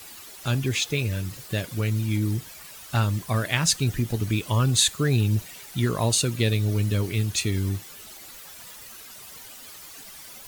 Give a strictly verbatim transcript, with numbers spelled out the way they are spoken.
understand that when you um, are asking people to be on screen, you're also getting a window into